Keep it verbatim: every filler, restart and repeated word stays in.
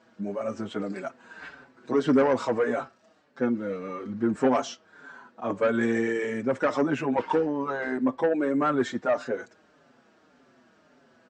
מובן של המילה. כל יש מדבר על חוויה, כן, במפורש. אבל דווקא החזון שהוא מקור, מקור מהימן לשיטה אחרת.